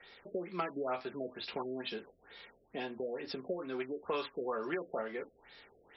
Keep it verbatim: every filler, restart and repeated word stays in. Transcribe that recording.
So it might be off as much as twenty inches. And uh, it's important that we get close to our real target.